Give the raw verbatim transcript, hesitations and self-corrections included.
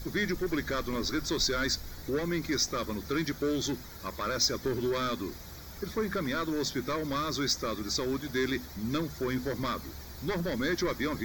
No vídeo publicado nas redes sociais, o homem que estava no trem de pouso aparece atordoado. Ele foi encaminhado ao hospital, mas o estado de saúde dele não foi informado. Normalmente o avião